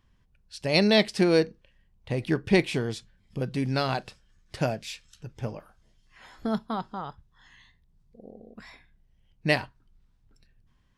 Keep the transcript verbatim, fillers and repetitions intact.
Stand next to it, take your pictures, but do not touch the pillar. Now,